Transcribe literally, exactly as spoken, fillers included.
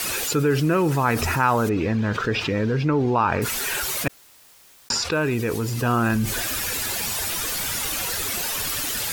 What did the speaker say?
So there's no vitality in their Christianity. There's no life. And a study that was done